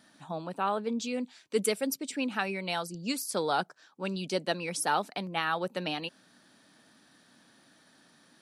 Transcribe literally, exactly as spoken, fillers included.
home with Olive and June, the difference between how your nails used to look when you did them yourself and now with the mani.